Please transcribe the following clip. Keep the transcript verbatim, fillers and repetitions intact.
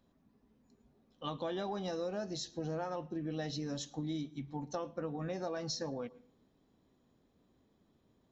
La colla guanyadora disposarà del privilegi d'escollir i portar el pregoner de l'any següent.